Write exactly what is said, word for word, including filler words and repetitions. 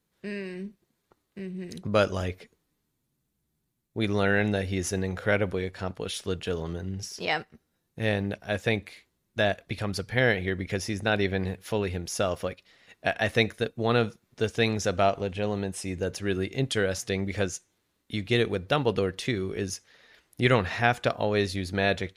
Mm. Mm-hmm. But like we learn that he's an incredibly accomplished legilimens. Yep. And I think that becomes apparent here because he's not even fully himself. Like, I think that one of the things about legilimency that's really interesting, because you get it with Dumbledore too, is you don't have to always use magic